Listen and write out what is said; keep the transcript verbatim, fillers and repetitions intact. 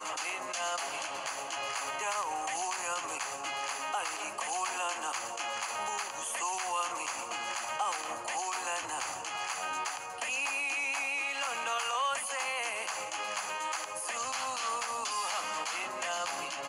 Nami dawo yami ayikholana buso wami awukholana ilondoloze zuhambe nami